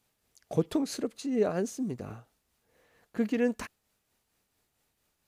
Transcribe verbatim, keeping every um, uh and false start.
고통스럽지 않습니다. 그 길은 다